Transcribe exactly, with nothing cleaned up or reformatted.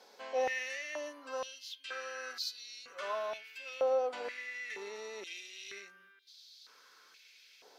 endless mercy offering.